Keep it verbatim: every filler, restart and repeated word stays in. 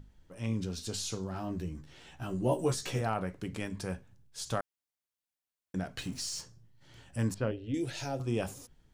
angels just surrounding, and what was chaotic began to start in that peace. And so you have the authority